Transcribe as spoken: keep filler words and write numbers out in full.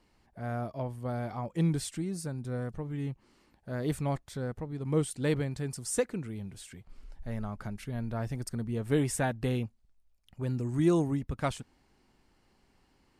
uh, of uh, our industries, and uh, probably, uh, if not, uh, probably the most labor-intensive secondary industry in our country. And I think it's going to be a very sad day when the real repercussions